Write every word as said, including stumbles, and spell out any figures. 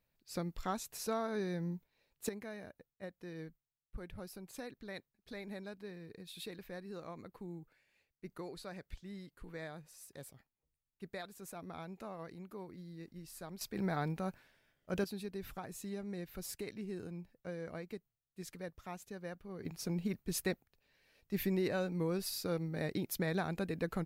Som præst, så øh, tænker jeg, at øh, på et horisontalt plan, plan handler det øh, sociale færdigheder om at kunne begå sig, have pli, kunne være, altså, gebærde sig sammen med andre og indgå i, i samspil med andre. Og der synes jeg, det er Frej siger med forskelligheden, øh, og ikke at det skal være et pres til at være på en sådan helt bestemt defineret måde, som er ens med alle andre, den der